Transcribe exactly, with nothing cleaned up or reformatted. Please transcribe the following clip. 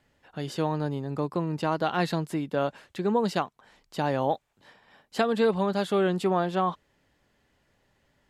也希望呢你能够更加的爱上自己的这个梦想，加油。下面这位朋友他说，人均晚上